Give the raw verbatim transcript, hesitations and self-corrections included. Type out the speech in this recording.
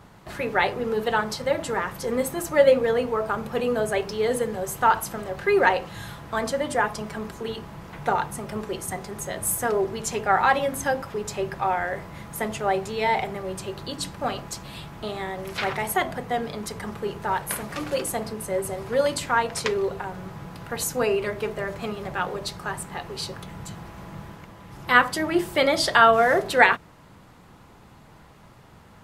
pre-write, we move it on to their draft, and this is where they really work on putting those ideas and those thoughts from their pre-write onto the draft in complete thoughts and complete sentences. So we take our audience hook, we take our central idea, and then we take each point and, like I said, put them into complete thoughts and complete sentences and really try to um, persuade or give their opinion about which class pet we should get. After we finish our draft,